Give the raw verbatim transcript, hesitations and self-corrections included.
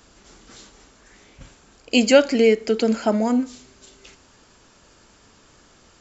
идет ли тутанхамон